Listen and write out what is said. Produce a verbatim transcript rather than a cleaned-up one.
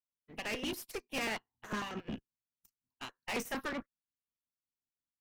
but I used to get, um, I suffered